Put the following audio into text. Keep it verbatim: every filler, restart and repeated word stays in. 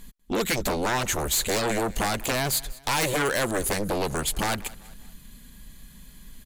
Looking to launch or scale your podcast? I Hear Everything delivers podcast.